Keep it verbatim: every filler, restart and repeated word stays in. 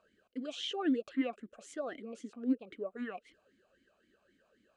It was surely a tale for Priscilla and Missus Morgan to arrive.